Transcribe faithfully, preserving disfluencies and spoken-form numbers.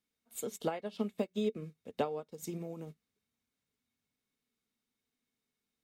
Das ist leider schon vergeben, bedauerte Simone.